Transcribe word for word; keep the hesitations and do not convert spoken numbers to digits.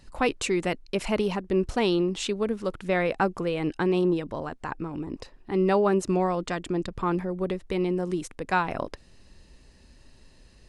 Quite true that if Hetty had been plain, she would have looked very ugly and unamiable at that moment, and no one's moral judgment upon her would have been in the least beguiled.